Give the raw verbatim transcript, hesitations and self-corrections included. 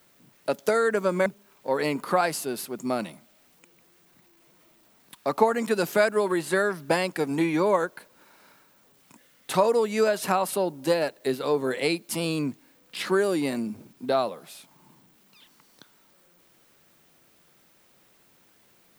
A third of Americans are in crisis with money. According to the Federal Reserve Bank of New York, total U S household debt is over eighteen trillion dollars.